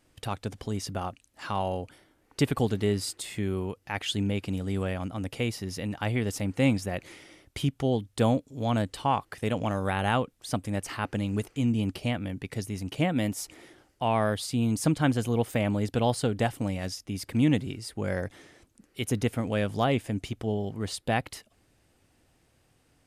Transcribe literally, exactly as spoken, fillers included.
talked to the police about how difficult it is to actually make any leeway on, on the cases. And I hear the same things, that people don't want to talk. They don't want to rat out something that's happening within the encampment, because these encampments are seen sometimes as little families, but also definitely as these communities where it's a different way of life and people respect